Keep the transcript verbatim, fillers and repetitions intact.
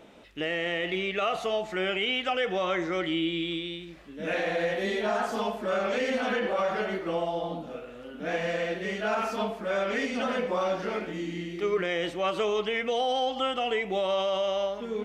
Les lilas sont fleuris dans les bois jolis. Les lilas sont fleuris dans les bois jolies blondes. Les lilas sont fleuris dans les bois jolis. Tous les oiseaux du monde dans les bois.